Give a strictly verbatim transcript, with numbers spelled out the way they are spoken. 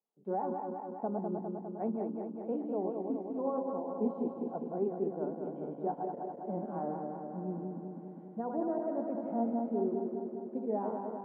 address some of these frankly facial historical issues of racism and injustice in our community. Now, we're not going to pretend to figure out